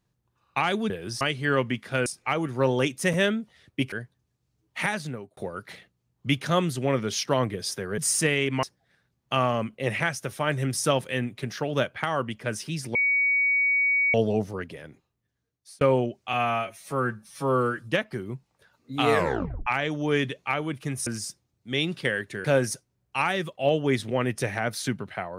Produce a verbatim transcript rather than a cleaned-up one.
I would is my hero because I would relate to him because has no quirk, becomes one of the strongest there is. Say, um, and has to find himself and control that power because he's all over again. So, uh, for for Deku, yeah, um, I would I would consider his main character because I've always wanted to have superpowers.